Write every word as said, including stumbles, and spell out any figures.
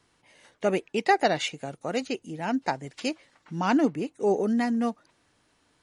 তবে এটা তারা স্বীকার করে যে ইরান তাদেরকে মানবিক ও অন্যান্য